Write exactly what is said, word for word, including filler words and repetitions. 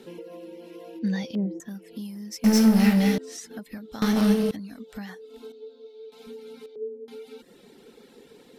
Let yourself use your awareness of your body and your breath.